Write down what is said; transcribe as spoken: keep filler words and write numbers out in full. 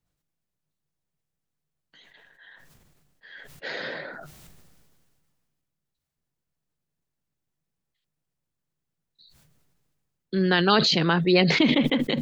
Una noche más bien.